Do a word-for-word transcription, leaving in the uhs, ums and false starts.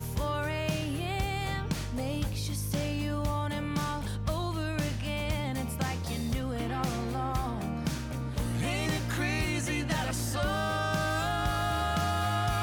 four A M makes you say you want him all over again. It's like you knew it all along. Ain't it crazy that I saw